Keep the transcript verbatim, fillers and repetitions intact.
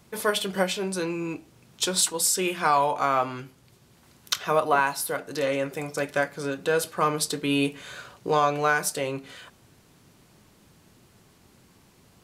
First impressions, and just we'll see how um, how it lasts throughout the day and things like that, because it does promise to be long lasting.